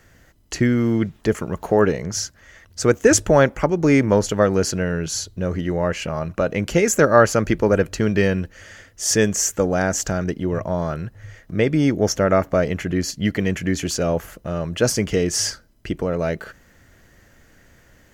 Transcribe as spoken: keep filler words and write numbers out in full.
two different recordings. So at this point, probably most of our listeners know who you are, Sean. But in case there are some people that have tuned in since the last time that you were on, maybe we'll start off by introduce. You can introduce yourself, um, just in case people are like,